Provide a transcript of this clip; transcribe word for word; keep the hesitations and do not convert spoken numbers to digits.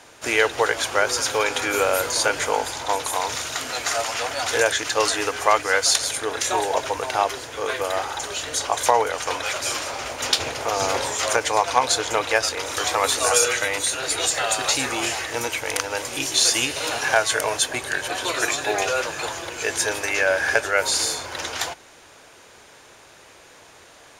The Airport Express is going to uh, central Hong Kong. It actually tells you the progress. It's really cool up on the top of uh, how far we are from uh, central Hong Kong, so there's no guessing. First time I've seen that on the train. It's a T V in the train, and then each seat has their own speakers, which is pretty cool. It's in the uh, headrests.